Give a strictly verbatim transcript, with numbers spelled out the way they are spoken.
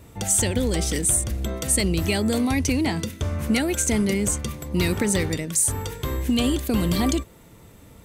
So delicious. San Miguel del Mar tuna. No extenders, no preservatives. Made from one hundred